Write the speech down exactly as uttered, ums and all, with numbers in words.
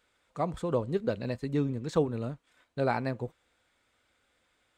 có một số đồ nhất định anh em sẽ dư những cái xu này nữa, nên là anh em cũng